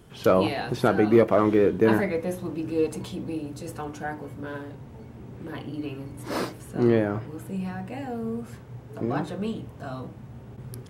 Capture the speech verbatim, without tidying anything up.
So yeah, it's not so a big deal if I don't get dinner. I figured this would be good to keep me just on track with my my eating and stuff. So yeah, we'll see how it goes. A yeah. bunch of meat though.